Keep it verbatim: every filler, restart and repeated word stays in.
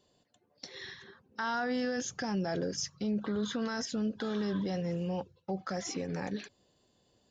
Ha habido escándalos, incluso un asunto de lesbianismo ocasional.